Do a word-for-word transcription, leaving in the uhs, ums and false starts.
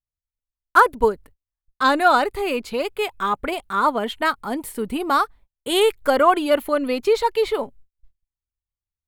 અદ્ભુત! આનો અર્થ એ છે કે આપણે આ વર્ષના અંત સુધીમાં એક કરોડ ઇયરફોન વેચી શકીશું!